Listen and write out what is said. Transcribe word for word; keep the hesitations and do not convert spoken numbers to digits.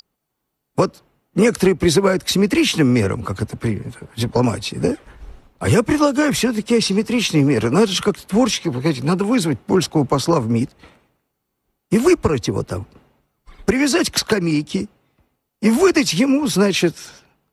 Вот некоторые призывают к симметричным мерам, как это принято в дипломатии, да? А я предлагаю все-таки асимметричные меры. Надо же как-то творчески подходить. Надо вызвать польского посла в МИД и выпороть его там, привязать к скамейке и выдать ему, значит,